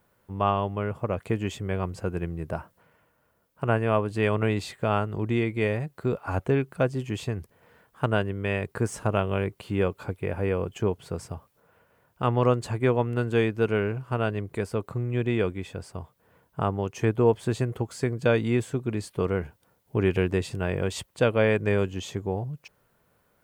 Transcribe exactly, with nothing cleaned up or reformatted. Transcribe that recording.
마음을 허락해 주심에 감사드립니다. 하나님 아버지, 오늘 이 시간 우리에게 그 아들까지 주신 하나님의 그 사랑을 기억하게 하여 주옵소서. 아무런 자격 없는 저희들을 하나님께서 긍휼히 여기셔서 아무 죄도 없으신 독생자 예수 그리스도를 우리를 대신하여 십자가에 내어주시고